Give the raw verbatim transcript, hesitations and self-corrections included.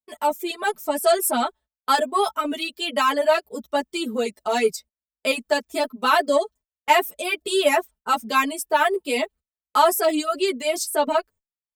अफीमक फसलसँ अरबों अमरीकी डालरक उत्पत्ति होइत अछि, एहि तथ्यक बादो एफ ए टी एफ अफगानिस्तानकेँ असहयोगी देशसभक